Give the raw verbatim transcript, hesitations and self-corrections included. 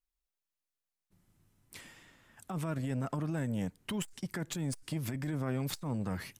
Awarie na Orlenie. Tusk i Kaczyński wygrywają w sądach.